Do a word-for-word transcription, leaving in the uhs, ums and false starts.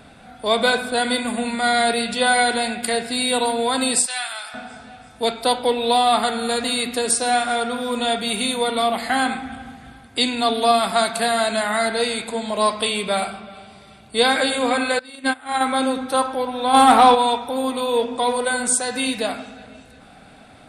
وبث منهما رجالا كثيرا ونساء واتقوا الله الذي تساءلون به والأرحام إن الله كان عليكم رقيبا يا أيها الذين آمنوا اتقوا الله وقولوا قولا سديدا